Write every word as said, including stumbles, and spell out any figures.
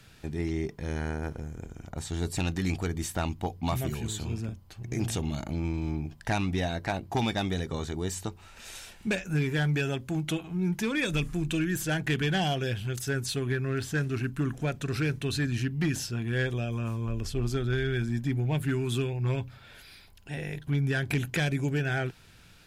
di eh, associazione a delinquere di stampo mafioso, mafioso esatto. Insomma, mh, cambia ca- come cambia le cose questo? Beh, cambia dal punto, in teoria dal punto di vista anche penale, nel senso che non essendoci più il quattrocentosedici bis, che è la, la, la, l'associazione di tipo mafioso, no? Eh, quindi anche il carico penale